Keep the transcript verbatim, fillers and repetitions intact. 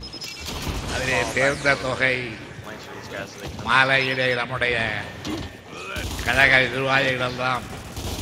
அதிலே சேர்ந்த தொகை மாலையிலே நம்முடைய கழக நிர்வாகிகளெல்லாம்